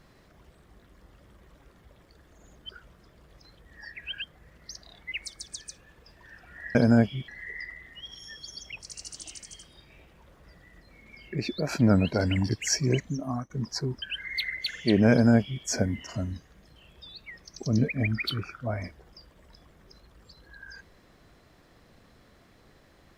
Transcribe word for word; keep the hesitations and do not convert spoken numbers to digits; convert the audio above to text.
Energie. Ich öffne mit einem gezielten Atemzug jene Energiezentren unendlich weit.